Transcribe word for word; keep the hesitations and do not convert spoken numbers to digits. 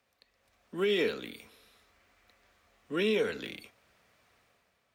Really, really.